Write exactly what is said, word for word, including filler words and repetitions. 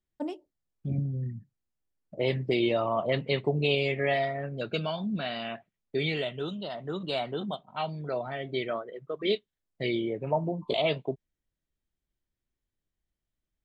ấy. Ừm, em thì ờ, em em cũng nghe ra những cái món mà kiểu như là nướng gà nướng gà nướng mật ong đồ hay là gì rồi thì em có biết. Thì cái món bún chả em cũng